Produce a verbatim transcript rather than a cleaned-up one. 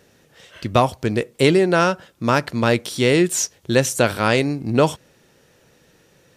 Die Bauchbinde. Elena mag Malkiels Lästereien noch